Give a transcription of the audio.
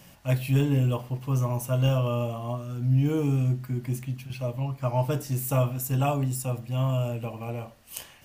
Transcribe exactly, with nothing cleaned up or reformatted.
actuel et leur propose un salaire euh, mieux que, que ce qu'ils touchaient avant, car en fait, ils savent, c'est là où ils savent bien euh, leur valeur.